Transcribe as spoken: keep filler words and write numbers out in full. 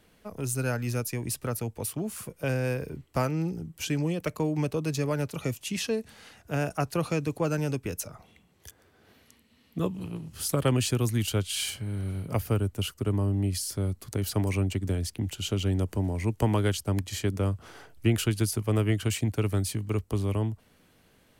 Z realizacją i z pracą posłów. Pan przyjmuje taką metodę działania trochę w ciszy, a trochę dokładania do pieca. No, staramy się rozliczać afery też, które mamy miejsce tutaj w samorządzie gdańskim, czy szerzej na Pomorzu. Pomagać tam, gdzie się da. Większość, zdecydowana większość interwencji wbrew pozorom